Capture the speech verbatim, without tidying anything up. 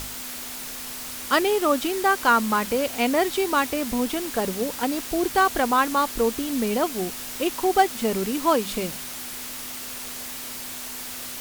અને રોજિંદા કામ માટે ઍનર્જી માટે ભોજન કરવું અને પૂરતા પ્રમાણમાં પ્રોટીન મેળવવું એ ખૂબ જ જરૂરી હોય છે.